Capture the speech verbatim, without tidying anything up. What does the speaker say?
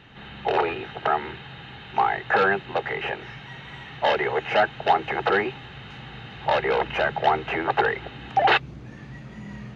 away from my current location. Audio check one two three. Audio check one two three.